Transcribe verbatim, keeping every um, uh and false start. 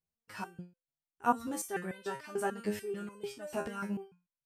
kann. Auch Mister Granger kann seine Gefühle nun nicht mehr verbergen.